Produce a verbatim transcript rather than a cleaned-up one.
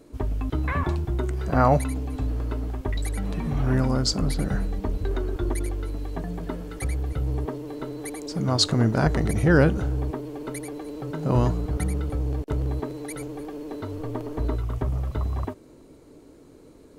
Ow. Didn't realize I was there. Something else coming back, I can hear it. Oh well.